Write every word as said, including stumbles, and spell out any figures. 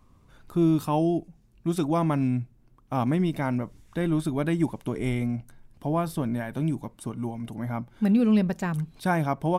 คือเขารู้สึกว่ามันอ่าไม่มีการแบบได้รู้สึกว่าได้อยู่กับตัวเองเพราะว่าส่วนใหญ่ต้องอยู่กับส่วนรวมถูกไหมครับเหมือนอยู่โรงเรียนประจำใช่ครับเพราะว่า